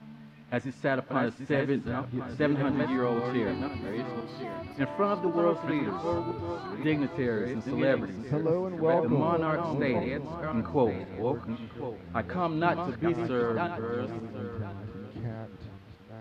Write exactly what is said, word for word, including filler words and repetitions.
as he sat upon a seven hundred year old chair in front of the world's leaders, dignitaries, and celebrities. Hello and welcome. The monarch stated, and quote, I come not to be served,